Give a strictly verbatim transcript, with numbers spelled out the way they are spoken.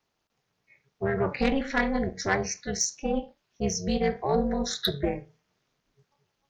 When Rocketti finally tries to escape, he is beaten almost to death.